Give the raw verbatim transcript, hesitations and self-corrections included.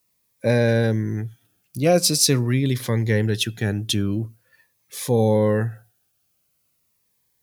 Um, yeah, it's it's a really fun game that you can do for